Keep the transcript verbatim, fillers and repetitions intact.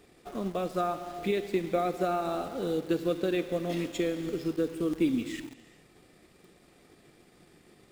în baza pieței, în baza dezvoltării economice în județul Timiș.